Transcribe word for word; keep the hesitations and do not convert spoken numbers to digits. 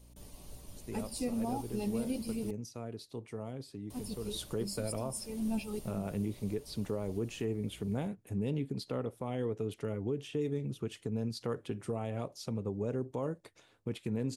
It's the outside of it is wet, but the inside is still dry, so you can sort of scrape that off, uh, and you can get some dry wood shavings from that, and then you can start a fire with those dry wood shavings, which can then start to dry out some of the wetter bark, which can then